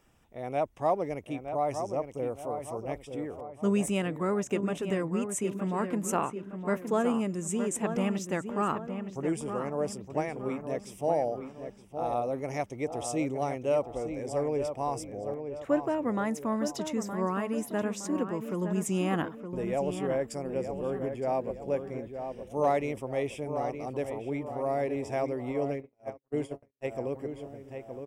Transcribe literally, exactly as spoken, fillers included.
And that's probably going to keep prices up there for, for next year. Louisiana growers get much of their wheat seed from Arkansas, where flooding and disease have damaged their crop. Producers are interested in planting wheat next fall. Uh, they're going to have to get their seed lined up as early as possible. Twidwell reminds farmers to choose varieties that are suitable for Louisiana. The L S U Ag Center does a very good job of collecting variety information on, on different wheat varieties, how they're yielding. Producers take a look at